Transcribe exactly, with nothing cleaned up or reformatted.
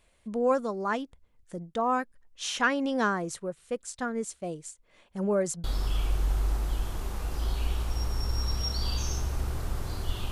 bore the light, the dark, shining eyes were fixed on his face and were as